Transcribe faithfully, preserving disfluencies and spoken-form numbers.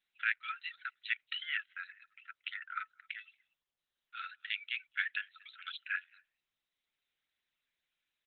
Psychology subject ही ऐसा है मतलब कि आपके थिंकिंग पैटर्न्स को समझता है।